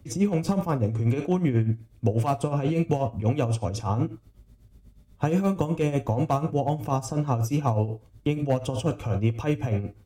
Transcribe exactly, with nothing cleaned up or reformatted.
指控侵犯人權嘅官員無法再喺英國擁有財產。喺香港嘅港版國安法生效之後，英國作出強烈批評，